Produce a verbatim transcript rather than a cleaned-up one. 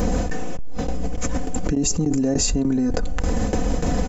песни для семь лет